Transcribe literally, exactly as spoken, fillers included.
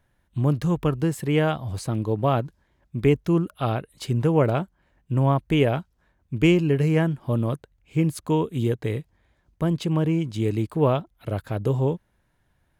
ᱢᱚᱫᱽᱫᱷᱚᱯᱨᱚᱫᱮᱥ ᱨᱮᱭᱟᱜ ᱦᱳᱥᱟᱝᱜᱚᱵᱟᱫ, ᱵᱮᱛᱩᱞ ᱟᱨ ᱪᱷᱤᱱᱫᱳᱭᱟᱲᱟ ᱱᱚᱣᱟ ᱯᱮᱭᱟ ᱵᱮᱼᱞᱟᱹᱲᱦᱟᱹᱭᱟᱱ ᱦᱚᱱᱚᱛ ᱦᱤᱸᱥ ᱠᱚ ᱤᱭᱟᱹᱛᱮ ᱯᱟᱸᱪᱢᱟᱨᱤ ᱡᱤᱭᱟᱹᱞᱤ ᱠᱚᱣᱟᱜ ᱨᱟᱠᱷᱟ ᱫᱚᱦᱚ